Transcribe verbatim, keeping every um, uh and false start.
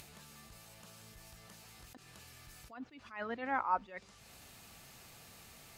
Once we've highlighted our object,